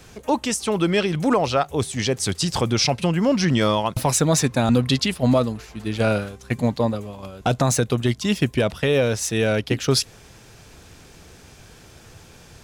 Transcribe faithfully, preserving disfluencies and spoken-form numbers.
Aux questions de Meryl Boulanja au sujet de ce titre de champion du monde junior. Forcément, c'était un objectif pour moi, donc je suis déjà très content d'avoir atteint cet objectif. Et puis après, c'est quelque chose